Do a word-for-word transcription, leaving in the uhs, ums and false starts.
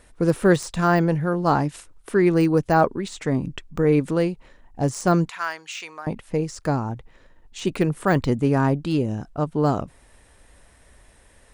For the first time in her life, freely without restraint, bravely, as sometimes she might face God, she confronted the idea of love.